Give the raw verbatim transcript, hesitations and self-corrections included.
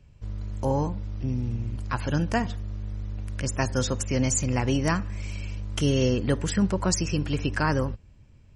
o mmm, afrontar. Estas dos opciones en la vida, que lo puse un poco así simplificado,